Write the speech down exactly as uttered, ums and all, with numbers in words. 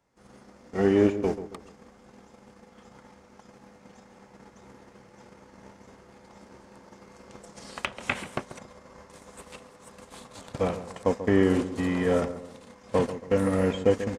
Very useful. Uh, top here is the uh, pulse generator section.